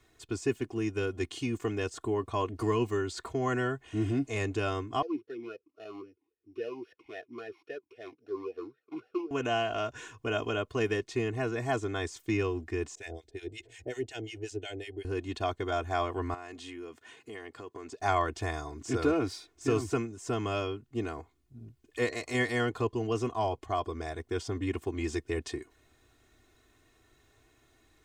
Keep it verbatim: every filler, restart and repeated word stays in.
specifically the, the cue from that score called Grover's Corner. Mm-hmm. And um, I always bring up um, Doe's Cat, My Step Count Gorilla. when I uh, when I when I play that tune, has it has a nice feel good sound to it. Every time you visit our neighborhood, you talk about how it reminds you of Aaron Copland's Our Town. So, it does. So yeah. some some uh you know, Aaron Copland wasn't all problematic. There's some beautiful music there too.